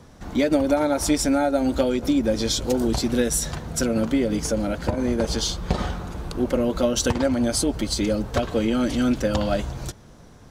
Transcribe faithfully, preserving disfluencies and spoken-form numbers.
Jednog dana svi se nadamo kao i ti da ćeš obući dres crveno-bijelih sa Marakane i da ćeš upravo kao što i Nemanja Supić, jel tako i on, i on te ovaj